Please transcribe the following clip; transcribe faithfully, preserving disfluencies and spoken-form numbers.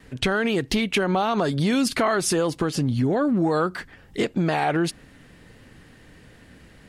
Attorney, a teacher, a mom, a used car salesperson, your work, it matters.